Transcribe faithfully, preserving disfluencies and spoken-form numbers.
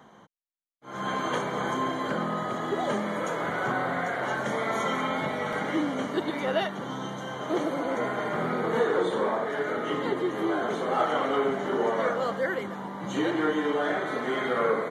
Did you get it? You're a little dirty though. Ginger lands, and these are